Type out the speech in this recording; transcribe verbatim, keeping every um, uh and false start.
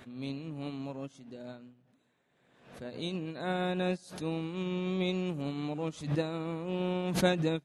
منهم رشدا فإن آنستم منهم رشدا فادفعوا